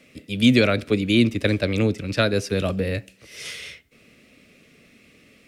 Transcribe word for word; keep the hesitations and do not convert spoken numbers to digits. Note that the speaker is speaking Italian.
i video erano tipo di venti trenta minuti, non c'era adesso le robe.